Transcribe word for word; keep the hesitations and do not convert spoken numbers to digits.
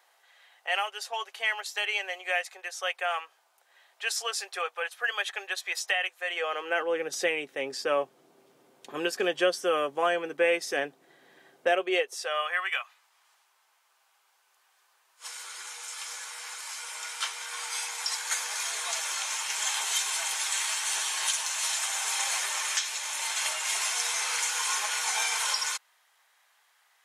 And I'll just hold the camera steady, and then you guys can just like, um, just listen to it. But it's pretty much going to just be a static video, and I'm not really going to say anything. So I'm just going to adjust the volume and the bass, and that'll be it. So here we go.